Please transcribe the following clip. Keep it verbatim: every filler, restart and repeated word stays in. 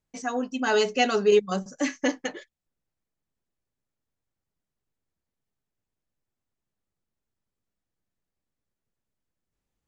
esa última vez que nos vimos.